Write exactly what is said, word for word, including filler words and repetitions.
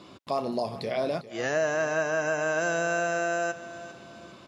قال الله تعالى: يا